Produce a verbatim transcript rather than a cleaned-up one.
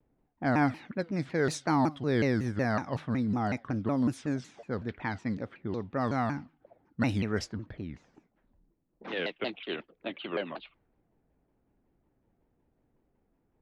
Uh, let me first start with uh, offering my condolences of the passing of your brother. May he rest in peace. Yeah, thank you. Thank you very much.